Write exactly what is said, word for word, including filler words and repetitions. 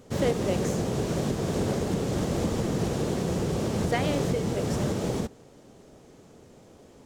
Filmfix. Sei ein Filmfixer.